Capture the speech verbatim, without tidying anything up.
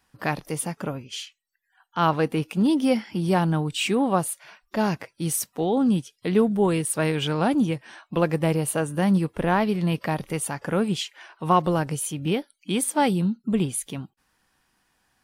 Карты сокровищ. А в этой книге я научу вас, как исполнить любое свое желание благодаря созданию правильной карты сокровищ во благо себе и своим близким.